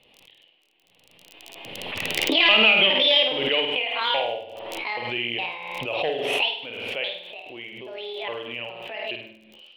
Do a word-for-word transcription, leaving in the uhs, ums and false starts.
Yeah, I'm not going to be able to go through all of the, the whole statement of faith that we believe, or, you know,